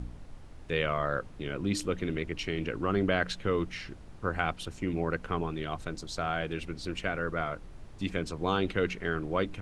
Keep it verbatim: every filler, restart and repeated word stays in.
They are, you know, at least looking to make a change at running backs coach, perhaps a few more to come on the offensive side. There's been some chatter about defensive line coach Aaron White